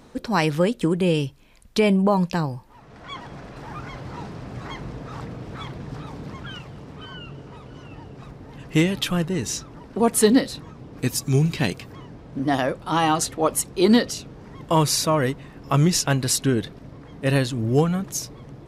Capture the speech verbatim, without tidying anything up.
Đối thoại với chủ đề Trên boong tàu. Here, try this. What's in it? It's mooncake. No, I asked what's in it. Oh, sorry. I misunderstood. It has walnuts,